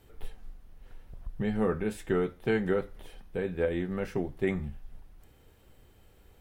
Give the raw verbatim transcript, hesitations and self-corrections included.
Vi hørte skøtet godt, de dreiv med skjoting.